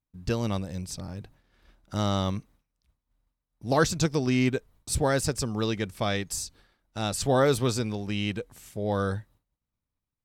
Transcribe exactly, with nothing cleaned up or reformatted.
Dillon on the inside. Um, Larson took the lead. Suarez had some really good fights. Uh, Suarez was in the lead for